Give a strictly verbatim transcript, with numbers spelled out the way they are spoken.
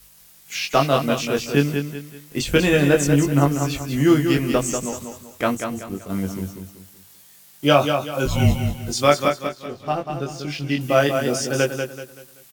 Standardmatch schlechthin. Ich finde, in den letzten Minuten haben sie sich die Mühe gegeben, dass es noch ganz, ganz gut angesehen ist. Ja, also es war quasi das zwischen den beiden, das